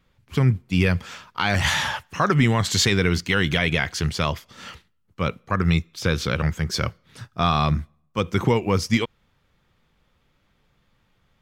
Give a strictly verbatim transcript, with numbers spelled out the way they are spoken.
some D M. I part of me wants to say that it was Gary Gygax himself, but part of me says I don't think so. Um, but the quote was the